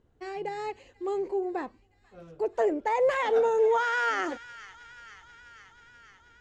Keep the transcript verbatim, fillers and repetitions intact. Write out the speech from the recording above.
ได้ได้มึงกูแบบกูตื่นเต้นแทนมึงว่ะ